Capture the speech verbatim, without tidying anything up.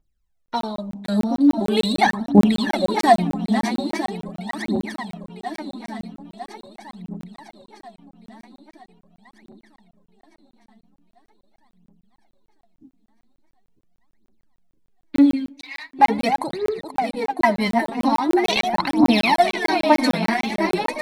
Ờ, tớ cũng bố Lý à? Bố Lý là bố Trần, bố Lý là bố Trần, bố Lý là bố Trần, bố Lý là bố Trần, bố Lý là bố Trần, bố Lý là bố Trần, bố Lý là bố Trần, bố Lý là bố Trần. Ừ. Bài Việt cũng bài Việt cũng bài Việt cũng có mẹ của anh nhớ quay trở lại.